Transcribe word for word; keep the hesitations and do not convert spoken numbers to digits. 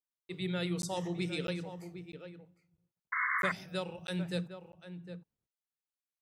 بما يصاب به غيرك، فاحذر أن تكون